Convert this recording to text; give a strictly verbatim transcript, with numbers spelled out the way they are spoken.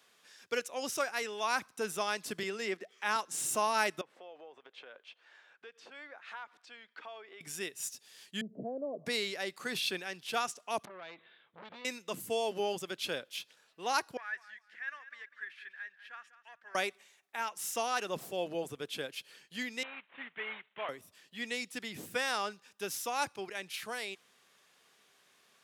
But it's also a life designed to be lived outside the four walls of a church. The two have to coexist. You cannot be a Christian and just operate within the four walls of a church. Likewise, you cannot be a Christian and just operate outside of the four walls of a church. You need to be both. You need to be found, discipled, and trained